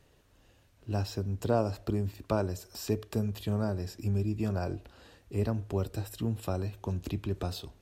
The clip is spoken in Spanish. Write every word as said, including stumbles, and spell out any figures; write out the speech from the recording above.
Las entradas principales septentrional y meridional eran puertas triunfales con triple paso.